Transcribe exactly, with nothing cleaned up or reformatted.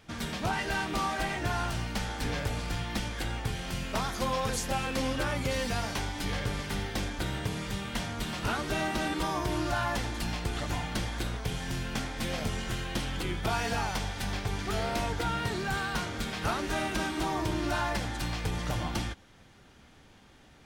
Baila morena, bajo esta luna llena, under the moonlight, come on, yeah. Y baila, oh baila, under the moonlight, come on.